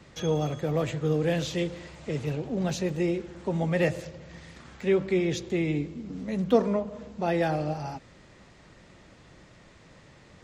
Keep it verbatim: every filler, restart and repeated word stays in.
O Arqueolóxico de Ourense é dicir, unha sede como merece. Creo que este entorno vai a